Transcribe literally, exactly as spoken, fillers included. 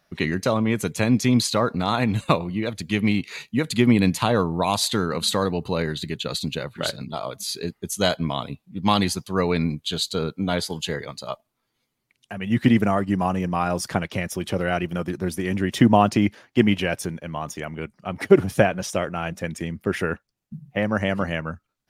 Okay, you're telling me it's a ten-team start nine? No, you have to give me you have to give me an entire roster of startable players to get Justin Jefferson. Right. No, it's it, it's that and Monty. Monty's to throw in just a nice little cherry on top. I mean, you could even argue Monty and Miles kind of cancel each other out, even though there's the injury to Monty. Give me Jets and, and Monty. I'm good. I'm good with that in a start nine, ten team for sure. Hammer, hammer, hammer.